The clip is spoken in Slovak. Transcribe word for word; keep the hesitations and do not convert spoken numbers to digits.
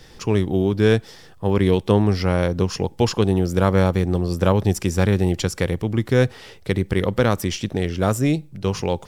čuli v úvode, hovorí o tom, že došlo k poškodeniu zdravia v jednom zo zdravotníckych zariadení v Českej republike, kedy pri operácii štítnej žľazy došlo k